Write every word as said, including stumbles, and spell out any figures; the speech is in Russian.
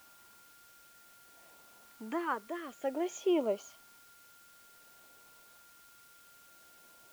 да да согласилась